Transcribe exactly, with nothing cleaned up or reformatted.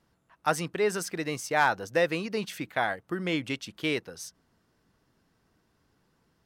As empresas credenciadas devem identificar, por meio de etiquetas,